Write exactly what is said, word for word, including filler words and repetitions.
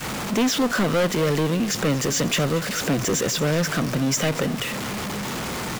These will cover their living expenses and travel expenses as well as company stipend.